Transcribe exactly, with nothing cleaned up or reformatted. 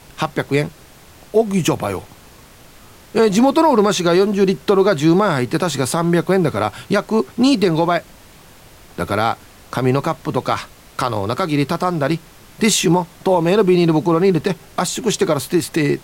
はっぴゃくえん。大きいちょぱよ。えー、地元のうるま市がよんじゅうリットルがじゅうまい入って確かさんびゃくえんだから約 にてんごばいだから、紙のカップとか可能な限り畳んだり、ティッシュも透明のビニール袋に入れて圧縮してから捨て捨て